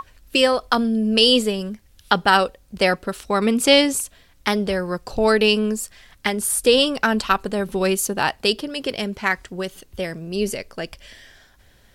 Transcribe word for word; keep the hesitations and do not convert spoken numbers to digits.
feel amazing about their performances and their recordings and staying on top of their voice so that they can make an impact with their music. Like,